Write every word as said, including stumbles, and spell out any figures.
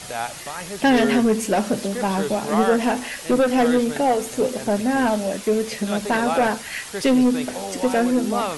当然他会知道很多八卦，如果他如果他愿意告诉我的话，那我就成了八卦。这个这个叫什么？